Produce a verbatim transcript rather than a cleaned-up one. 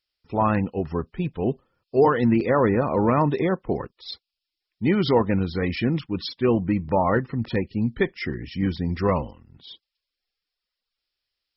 flying over people, or in the area around airports. News organizations would still be barred from taking pictures using drones.